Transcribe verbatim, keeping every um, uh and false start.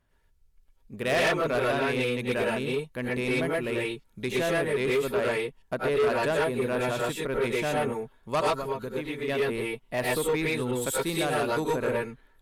ਗ੍ਰਹਿ ਮੰਤਰਾਲੇ ਨੇ ਨਿਗਰਾਨੀ ਕੰਟੇਨਮੈਂਟ ਲਈ ਦਿਸ਼ਾ ਨਿਰਦੇਸ਼ ਵਧਾਏ ਅਤੇ ਰਾਜਾਂ ਕੇਂਦਰ ਸ਼ਾਸਿਤ ਪ੍ਰਦੇਸ਼ਾਂ ਨੂੰ ਵੱਖ ਵੱਖ ਗਤੀਵਿਧੀਆਂ ਤੇ ਐਸ ਓ ਪੀਜ਼ ਨੂੰ ਸਖਤੀ ਨਾਲ ਲਾਗੂ ਕਰਨ